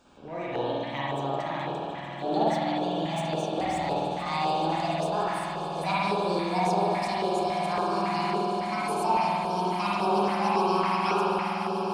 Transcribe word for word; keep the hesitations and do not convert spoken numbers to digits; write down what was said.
Worrying happens all the time. And most when I'm leaving S T C website, I don't get a response. Does that mean the web server for some reason is offline? Not necessarily. In fact, we may not